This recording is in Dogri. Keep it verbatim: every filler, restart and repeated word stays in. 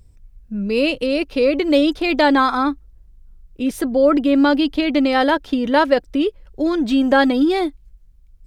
में एह् खेढ नेईं खेढा ना आं। इस बोर्ड गेमा गी खेढने आह्‌ला खीरला व्यक्ति हून जींदा नेईं ऐ।